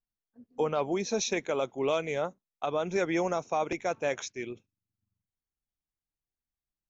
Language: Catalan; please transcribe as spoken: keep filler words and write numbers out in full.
On avui s'aixeca la colònia, abans hi havia una fàbrica tèxtil.